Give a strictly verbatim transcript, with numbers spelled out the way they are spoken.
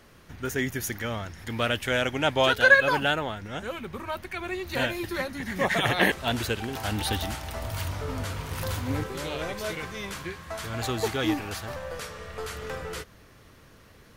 بس يوتيوب سجان ግንባራቸው ያርጉና ባዋጣ በበላ ነው ማለት ነው ይሁን ብሩን አትቀበለኝ እንጂ እኔ ዩቲዩብ አንዱ ዩቲዩብ አንዱ ሰድልኝ አንዱ ሰጅኝ የሆነ ሰው እዚህ ጋር እየደረሰ